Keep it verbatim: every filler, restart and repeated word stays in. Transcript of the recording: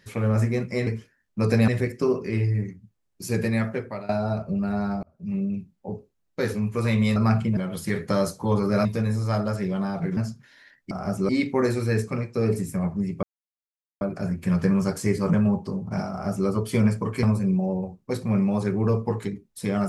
El problema es que en, en- no tenía en efecto, eh, se tenía preparada una, un, o, pues, un procedimiento máquina, ciertas cosas delante en esas salas se iban a arreglar y por eso se desconectó del sistema principal, así que no tenemos acceso a remoto a, a las opciones porque estamos en modo, pues como en modo seguro porque se iban a